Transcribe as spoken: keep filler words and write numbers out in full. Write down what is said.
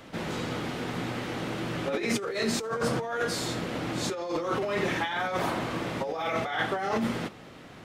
Now these are in-service parts, so they're going to have a lot of background.